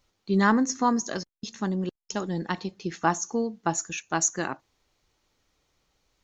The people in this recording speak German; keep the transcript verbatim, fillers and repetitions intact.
Die Namensform ist also nicht von dem gleichlautenden Adjektiv "vasco" (baskisch Baske) abgeleitet.